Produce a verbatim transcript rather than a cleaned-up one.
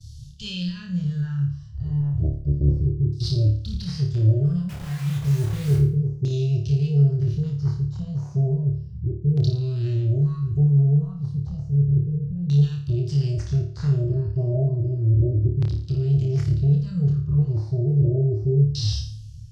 tela nella eh, tutto settimana che vengono definiti successi appunto eh, nuovi, nuovi successi da parte dell'Ucraina. Poi Zelensky sembra nuove armi, naturalmente gli Stati Uniti hanno già promesso, vedremo se